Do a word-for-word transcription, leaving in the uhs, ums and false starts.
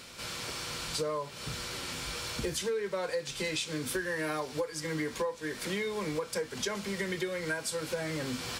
So it's really about education and figuring out what is going to be appropriate for you and what type of jump you're going to be doing and that sort of thing. And